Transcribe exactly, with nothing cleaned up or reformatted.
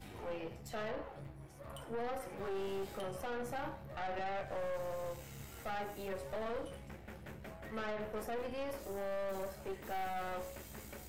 with child was with Constanza, a girl of five years old. My responsibilities was pick up